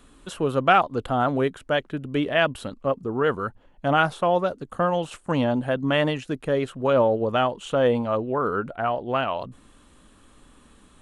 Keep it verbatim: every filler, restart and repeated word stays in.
This was about the time we expected to be absent up the river, and I saw that the Colonel's friend had managed the case well without saying a word out loud.